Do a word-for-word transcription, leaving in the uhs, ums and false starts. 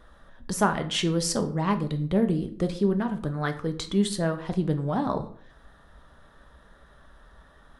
Besides, she was so ragged and dirty that he would not have been likely to do so had he been well.